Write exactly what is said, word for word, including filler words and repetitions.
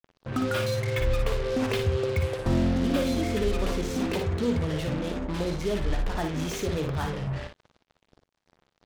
Il a été célébré ce six octobre la journée mondiale de la paralysie cérébrale.